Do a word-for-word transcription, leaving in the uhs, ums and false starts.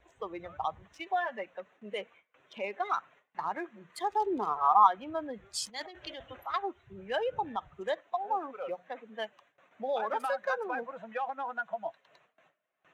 했어. 왜냐면 나도 찍어야 되니까. 근데 걔가 나를 못 찾았나 아니면은 지네들끼리 또 따로 돌려 입었나 그랬던 걸로 기억해. 근데 뭐 어렸을 때는 뭐